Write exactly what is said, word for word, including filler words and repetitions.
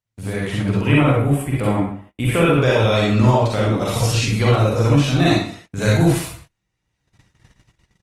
וכשמדברים על הגוף פתאום, אי אפשר לדבר על רעיונות ועל חוסר שוויון, זה לא משנה, זה הגוף.